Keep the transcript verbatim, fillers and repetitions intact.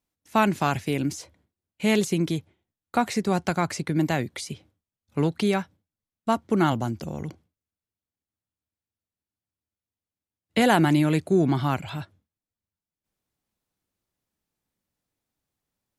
Fanfare Films, Helsinki, kaksituhattakaksikymmentäyksi. Lukija Vappu Nalbantoolu. Elämäni oli kuuma harha.